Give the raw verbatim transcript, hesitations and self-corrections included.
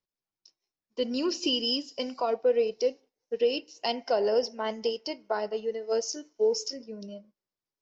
The new series incorporated rates and colors mandated by the Universal Postal Union.